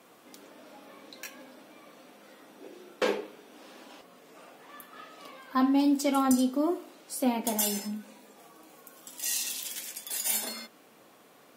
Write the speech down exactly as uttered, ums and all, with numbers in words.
अब मैं इन चिरौंजी को सेक रही हूँ।